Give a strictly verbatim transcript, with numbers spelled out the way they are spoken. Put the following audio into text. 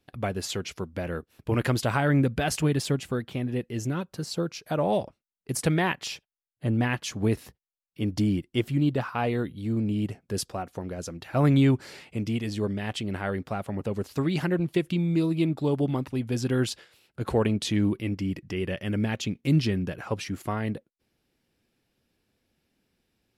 by the search for better. But when it comes to hiring, the best way to search for a candidate is not to search at all. It's to match and match with Indeed. If you need to hire, you need this platform, guys. I'm telling you, Indeed is your matching and hiring platform with over three hundred fifty million global monthly visitors, according to Indeed data, and a matching engine that helps you find